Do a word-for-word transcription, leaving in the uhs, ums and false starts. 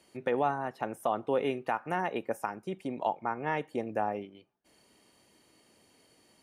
ไปว่าฉันสอนตัวเองจากหน้าเอกสารที่พิมพ์ออกมาง่ายเพียงใด